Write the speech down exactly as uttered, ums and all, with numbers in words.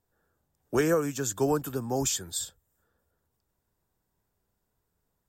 Where are you just going through the motions?